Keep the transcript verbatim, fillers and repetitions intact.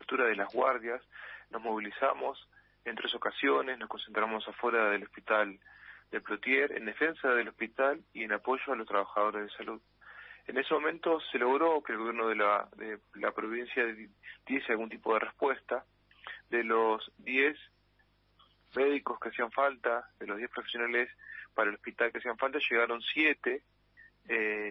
altura de las guardias, nos movilizamos en tres ocasiones, nos concentramos afuera del hospital de Plotier en defensa del hospital y en apoyo a los trabajadores de salud. En ese momento se logró que el gobierno de la, de la provincia diese algún tipo de respuesta. De los diez médicos que hacían falta, de los diez profesionales para el hospital que hacían falta, llegaron siete, eh,